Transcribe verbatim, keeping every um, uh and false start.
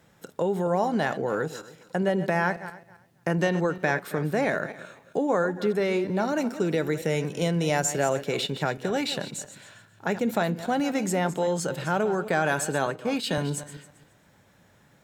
overall net worth and then back and then work back from there? Or do they not include everything in the asset allocation calculations? I can find plenty of examples of how to work out asset allocations